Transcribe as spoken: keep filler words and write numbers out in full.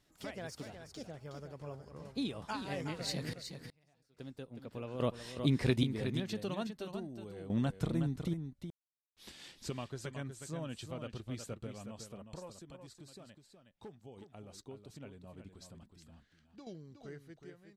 Chi è che l'ha chiamato? Chi è che l'ha chiamato capolavoro? Io. Ah, eh, eh, sì, sì, sì. Assolutamente un capolavoro incredibile. millenovecentonovantadue, una trentina. Insomma, questa Insomma, canzone questa ci fa da prepista per la nostra, per la nostra prossima, prossima discussione, discussione con voi all'ascolto fino alle nove di questa mattina. Dunque, effettivamente